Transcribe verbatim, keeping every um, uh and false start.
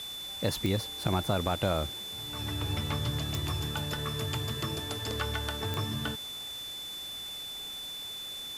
SPS समाचारबाट।